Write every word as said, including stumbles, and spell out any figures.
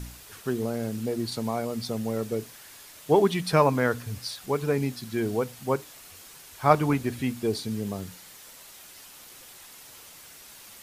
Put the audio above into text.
free land, maybe some island somewhere. But what would you tell Americans? What do they need to do? What, what, how do we defeat this in your mind?